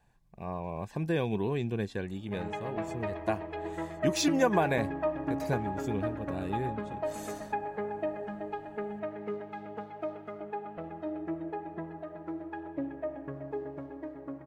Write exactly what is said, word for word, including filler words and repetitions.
어, 삼 대 영으로 인도네시아를 이기면서 우승을 했다. 육십 년 만에 베트남이 우승을 한 거다. 이게